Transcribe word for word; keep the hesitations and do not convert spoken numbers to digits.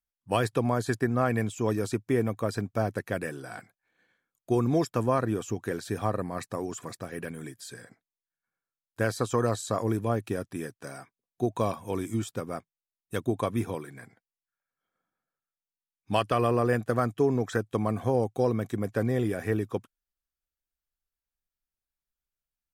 Vaistomaisesti nainen suojasi pienokaisen päätä kädellään, kun musta varjo sukelsi harmaasta usvasta heidän ylitseen. Tässä sodassa oli vaikea tietää, kuka oli ystävä ja kuka vihollinen. Matalalla lentävän tunnuksettoman H kolmekymmentäneljä helikopterin